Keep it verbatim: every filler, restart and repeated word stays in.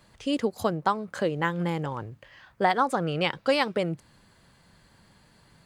ที่ทุกคนต้องเคยนั่งแน่นอนและนอกจากนี้เนี่ยก็ยังเป็น